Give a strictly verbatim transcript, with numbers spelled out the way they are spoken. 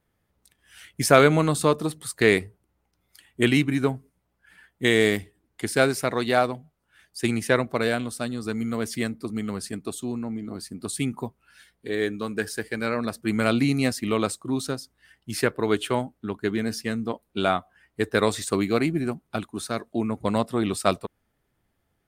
Y sabemos nosotros pues, que el híbrido eh, que se ha desarrollado, se iniciaron por allá en los años de mil novecientos, mil novecientos uno, mil novecientos cinco, eh, en donde se generaron las primeras líneas y luego las cruzas, y se aprovechó lo que viene siendo la heterosis o vigor híbrido al cruzar uno con otro y los saltos.